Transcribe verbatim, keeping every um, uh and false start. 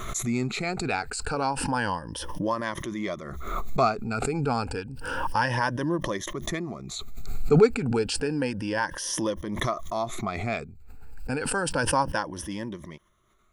The enchanted axe cut off my arms, one after the other, but, nothing daunted, I had them replaced with tin ones. The wicked witch then made the axe slip and cut off my head, and at first I thought that was the end of me.